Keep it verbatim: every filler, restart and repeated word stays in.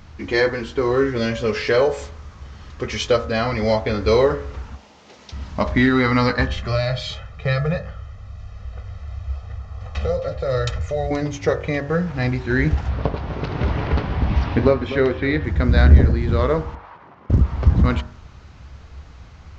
your cabinet storage with a nice little shelf. Put your stuff down when you walk in the door. Up here we have another etched glass cabinet. So that's our Four Winds truck camper, ninety-three. We'd love to show it to you if you come down here to Lee's Auto.